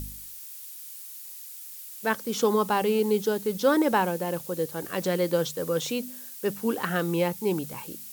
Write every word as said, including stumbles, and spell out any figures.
وقتی شما برای نجات جان برادر خودتان عجله داشته باشید، به پول اهمیت نمی دهید.